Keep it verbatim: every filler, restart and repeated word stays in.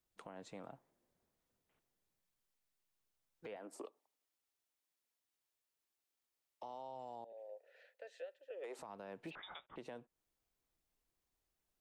突然醒了。莲子。哦，但实际上这是违法的，必须提前。